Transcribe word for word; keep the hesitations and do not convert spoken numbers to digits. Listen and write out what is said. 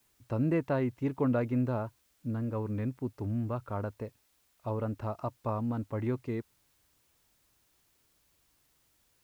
ತಂದೆ ತಾಯಿ ತೀರ್ಕೊಂಡಾಗಿಂದ ನಂಗ್ ಅವ್ರ್ ನೆನ್ಪು ತುಂಬಾ ಕಾಡತ್ತೆ. ಅವ್ರಂಥ ಅಪ್ಪ ಅಮ್ಮನ್ ಪಡ್ಯೋಕೆ